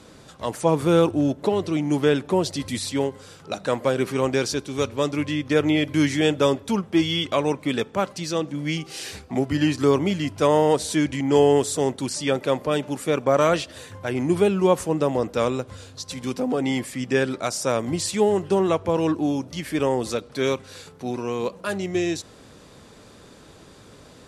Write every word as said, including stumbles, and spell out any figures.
En faveur ou contre une nouvelle constitution, la campagne référendaire s'est ouverte vendredi dernier deux juin dans tout le pays, alors que les partisans du oui mobilisent leurs militants. Ceux du non sont aussi en campagne pour faire barrage à une nouvelle loi fondamentale. Studio Tamani, fidèle à sa mission, donne la parole aux différents acteurs pour animer